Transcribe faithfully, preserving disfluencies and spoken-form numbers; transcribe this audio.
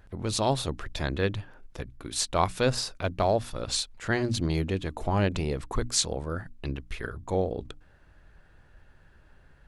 It was also pretended that Gustavus Adolphus transmuted a quantity of quicksilver into pure gold.